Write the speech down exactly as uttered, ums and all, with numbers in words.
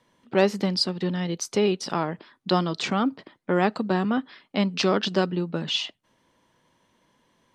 Presidents of the United States are Donald Trump, Barack Obama, and George W. Bush.